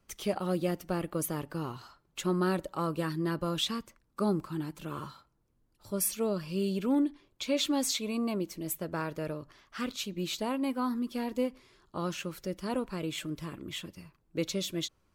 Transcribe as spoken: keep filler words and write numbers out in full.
که آید بر گذرگاه، چو مرد آگه نباشد گم کند راه. خسرو حیرون چشم از شیرین نمیتونسته برداره و هرچی بیشتر نگاه میکرده آشفته تر و پریشون تر میشده. به چشمش